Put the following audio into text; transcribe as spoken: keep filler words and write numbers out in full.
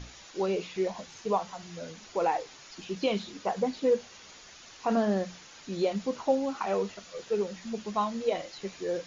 我也是很希望他们能过来就是见识一下，但是他们语言不通，还有什么各种生活不方便，确实